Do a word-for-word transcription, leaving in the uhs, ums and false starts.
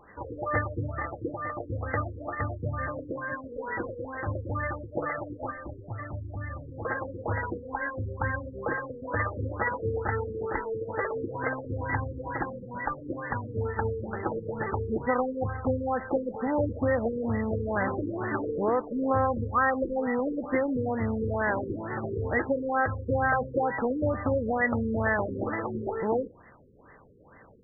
واطلب عليه تمنى اتوسع تموت